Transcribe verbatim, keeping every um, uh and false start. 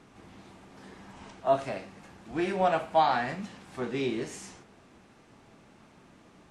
Okay, we want to find, for these,